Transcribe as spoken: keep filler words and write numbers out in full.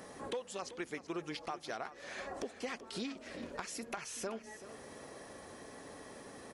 todas as prefeituras do estado do Ceará, porque aqui a citação